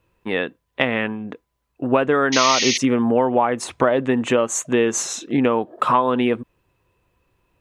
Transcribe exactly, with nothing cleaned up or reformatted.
it, and whether or not it's even more widespread than just this, you know, colony of